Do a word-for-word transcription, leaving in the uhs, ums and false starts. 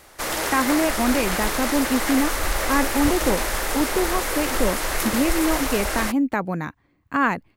ᱛᱟᱦᱞᱮ ᱚᱸᱰᱮ ᱫᱟᱠᱟ ᱵᱚᱱ ᱤᱥᱤᱱᱟ ᱟᱨ ᱚᱸᱰᱮ ᱫᱚ ᱩᱛᱩ ᱦᱚᱸ ᱠᱟᱹᱡ ᱫᱚ ᱰᱷᱮᱨ ᱧᱚᱜ ᱜᱮ ᱛᱟᱦᱮᱱ ᱛᱟᱵᱚᱱᱟ ᱟᱨ